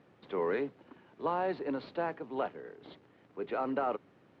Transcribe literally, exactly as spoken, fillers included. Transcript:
story lies in a stack of letters, which undoubtedly